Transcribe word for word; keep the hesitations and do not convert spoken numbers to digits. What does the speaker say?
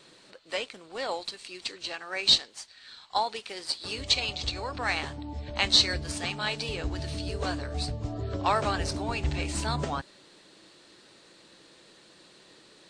they can will to future generations, all because you changed your brand and shared the same idea with a few others. Arbonne is going to pay someone